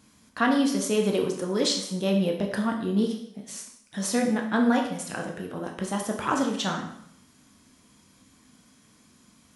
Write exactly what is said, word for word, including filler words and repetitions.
Connie used to say that it was delicious and gave me a piquant uniqueness, a certain unlikeness to other people that possessed a positive charm.